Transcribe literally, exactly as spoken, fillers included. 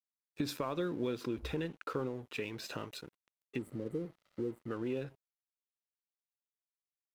His father was Lieutenant Colonel James Thompson. His mother was Maria